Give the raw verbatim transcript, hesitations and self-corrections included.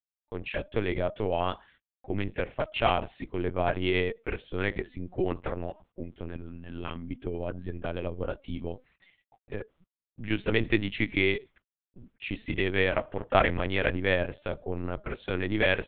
concetto è legato a come interfacciarsi con le varie persone che si incontrano appunto nel, nell'ambito aziendale lavorativo. Eh, giustamente dici che ci si deve rapportare in maniera diversa con persone diverse,